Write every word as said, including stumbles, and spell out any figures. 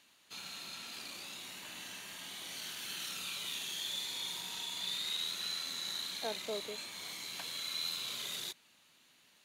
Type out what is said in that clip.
Start focus.